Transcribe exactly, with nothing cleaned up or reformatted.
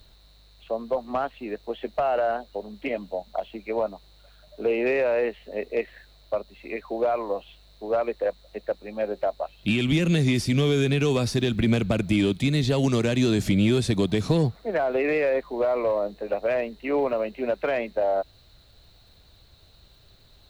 son dos más y después se para por un tiempo, así que bueno, la idea es, es, es jugarlos, jugar esta, esta primera etapa. Y el viernes diecinueve de enero va a ser el primer partido. ¿Tiene ya un horario definido ese cotejo? Mira, la idea es jugarlo entre las veintiuna, veintiuna treinta.